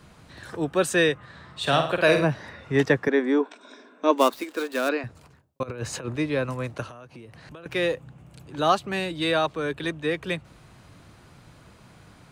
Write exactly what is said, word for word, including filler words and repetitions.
ऊपर से शाम का टाइम है, ये चेक करें व्यू। अब वापसी की तरफ जा रहे हैं और सर्दी जो है ना वो इंतहा की है। बल्कि लास्ट में ये आप क्लिप देख लें।